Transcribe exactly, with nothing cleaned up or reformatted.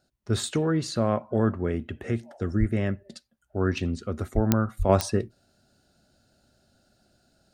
The story saw Ordway depict the revamped origins of the former Fawcett